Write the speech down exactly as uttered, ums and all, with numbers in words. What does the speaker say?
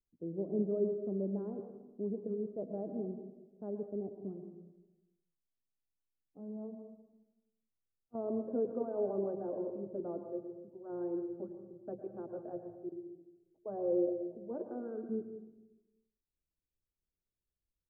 We will enjoy this till midnight. We'll hit the reset button and try to get the next one. Ariel? Um, Coach, going along with that, what you said about this grind for the second half of S C play, what are you